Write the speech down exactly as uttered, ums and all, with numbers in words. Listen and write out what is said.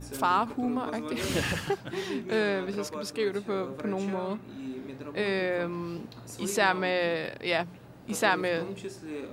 farhumor-agtigt, øh, hvis jeg skal beskrive det på, på nogen måde. Øh, især med, ja, især med